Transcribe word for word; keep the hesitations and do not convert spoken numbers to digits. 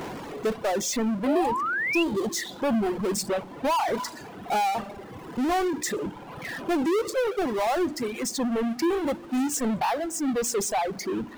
the Persian belief to which the Mughals were quite uh, known to. The duty of the royalty is to maintain the peace and balance in the society